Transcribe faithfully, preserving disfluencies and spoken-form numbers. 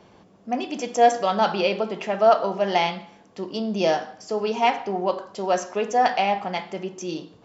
Many visitors will not be able to travel overland to India, so we have to work towards greater air connectivity